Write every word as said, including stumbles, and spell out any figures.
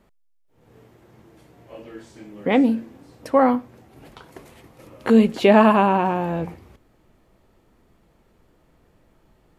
Other similar Remy, things. Twirl. Good job.